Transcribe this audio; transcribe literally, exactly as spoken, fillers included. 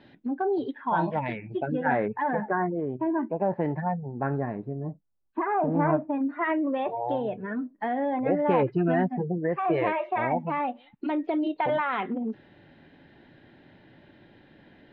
มันก็มีอีกของบางใหญ่อีกเยอะบางใหญ่เออใกล้ใช่ป่ะๆใกล้ๆเซ็นทรัลบางใหญ่ใช่ไหมใช่ใช่ใช่ไหมครับเซ็นทรัลเวอ๋อสเกตมั้งเออเวนั่นแหละสเกตใช่ไหมมันจะเซ็นทรัลเวสใช่เกตใช่ใช่อ๋อผมใช่มันจะมีตผม ลาดหนึ่ง